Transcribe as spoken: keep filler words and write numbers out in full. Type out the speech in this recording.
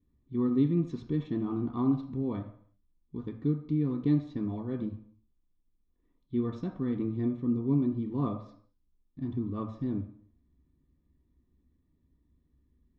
You are leaving suspicion on an honest boy, with a good deal against him already. You are separating him from the woman he loves, and who loves him."